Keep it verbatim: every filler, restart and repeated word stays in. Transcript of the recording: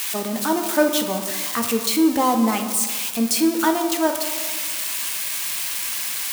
and unapproachable after two bad nights and two uninterrupted